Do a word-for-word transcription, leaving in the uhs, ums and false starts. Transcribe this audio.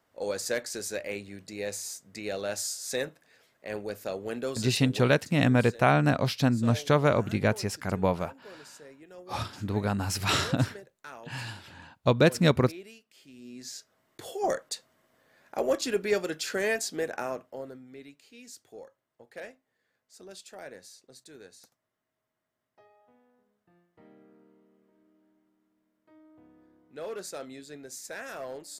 O S X is a A U D S D L S synth. Dziesięcioletnie emerytalne oszczędnościowe obligacje skarbowe. Oh, długa nazwa. Obecnie oprócz... I want you to be able to transmit out on a MIDI keys port, okay? So let's try this. Let's do this. Notice I'm using the sounds